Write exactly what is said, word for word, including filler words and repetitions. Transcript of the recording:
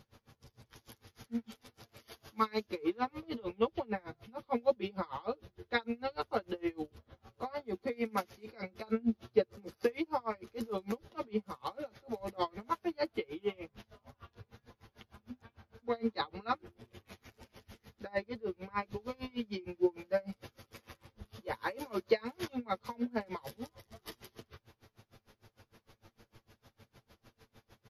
Mai kỹ lắm, cái đường nút này nè, nó không có bị hở, canh nó rất là đều. Có nhiều khi mà chỉ cần canh chịch một tí thôi, cái đường nút nó bị hở là cái bộ đồ nó mất cái giá trị liền. Quan trọng lắm. Đây cái đường may của cái viền quần đây, dải màu trắng nhưng mà không hề mỏng.